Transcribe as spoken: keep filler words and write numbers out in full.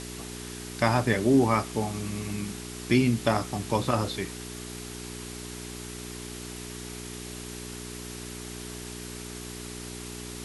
cajas de agujas, con pintas, con cosas así.